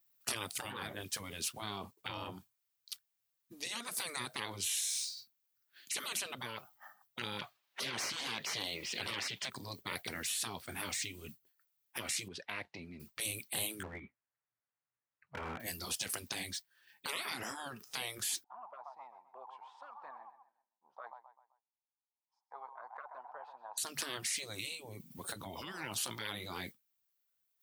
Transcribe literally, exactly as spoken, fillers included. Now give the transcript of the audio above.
kind of throw that into it as well. Um, the other thing that, that was, she mentioned about uh, how she had changed and how she took a look back at herself and how she would, how she was acting and being angry uh, and those different things. And I had heard things. I don't know if I've seen in books or something. It was like, it was, I got the impression that sometimes Sheila E. would, would could go hard on somebody, like,